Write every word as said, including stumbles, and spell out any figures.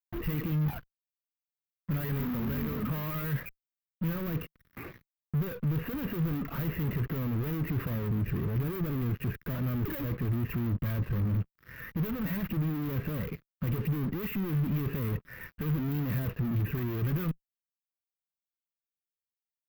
taking, we're not going to get the Lego car. You know, like, the the cynicism, I think, has gone way too far with E three. Like, everybody has just gotten on the spectrum of E three is bad for them. It doesn't have to be E S A. Like, if your issue is the E S A, doesn't mean it has to be E three. If it doesn't